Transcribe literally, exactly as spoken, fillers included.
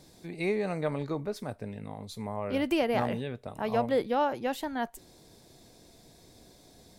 Det är ju en gammal gubbe som heter Ninon som har är det det det namngivit den. Ja, jag, ja. Blir, jag, jag känner att